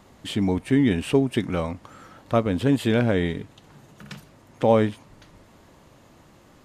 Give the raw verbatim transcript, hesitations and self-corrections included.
事務專員蘇植良，太平紳士呢係代